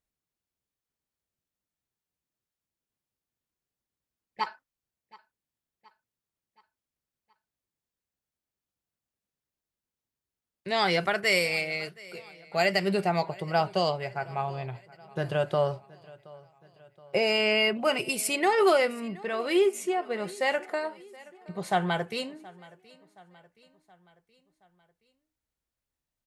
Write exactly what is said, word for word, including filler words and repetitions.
No, y aparte, cuarenta minutos estamos acostumbrados todos a viajar, más o menos, dentro de todo. Eh, bueno, y si no algo en provincia, pero cerca, tipo San Martín.